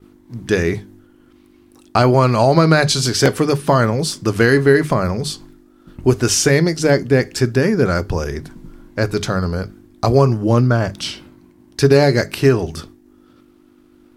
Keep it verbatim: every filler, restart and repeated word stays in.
day. I won all my matches except for the finals, the very, very finals, with the same exact deck today that I played at the tournament. I won one match. Today I got killed.